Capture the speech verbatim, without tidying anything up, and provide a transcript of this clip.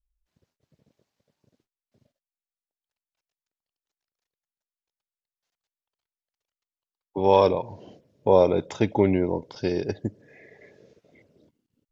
Voilà. Voilà, très connu, donc très...